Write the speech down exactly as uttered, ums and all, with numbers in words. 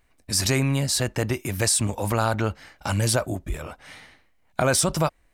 Zřejmě se tedy i ve snu ovládl a nezaúpěl. Ale sotva